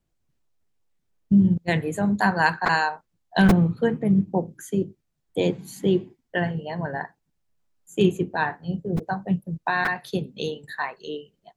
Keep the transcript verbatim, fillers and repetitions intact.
อืมเดี๋ยวนี้ส้มตำราคาเออขึ้นเป็นหกสิบเจ็ดสิบอะไรอย่างเงี้ยหมดละสี่สิบบาทนี่คือต้องเป็นคุณป้าเข็นเองขายเองเนี่ย